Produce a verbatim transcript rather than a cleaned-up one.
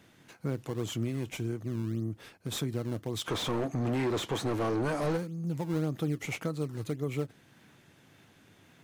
Porozumienie czy Solidarna Polska są mniej rozpoznawalne, ale w ogóle nam to nie przeszkadza, dlatego że